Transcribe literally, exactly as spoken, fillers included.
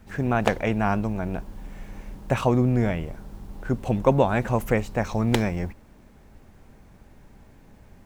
ขึ้นมาจากไอ้น้ำตรงนั้นอะแต่เขาดูเหนื่อยอะคือผมก็บอกให้เขาเฟรชแต่เขาเหนื่อยอะ